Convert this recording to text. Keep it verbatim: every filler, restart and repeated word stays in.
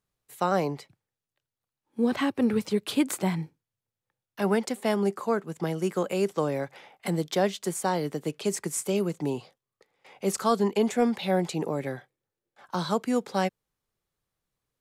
Fined. What happened with your kids then? I went to family court with my legal aid lawyer, and the judge decided that the kids could stay with me. It's called an interim parenting order. I'll help you apply.